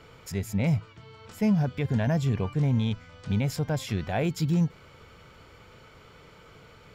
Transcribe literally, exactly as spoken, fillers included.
ですね。せんはっぴゃくななじゅうろくねんにミネソタ州第一銀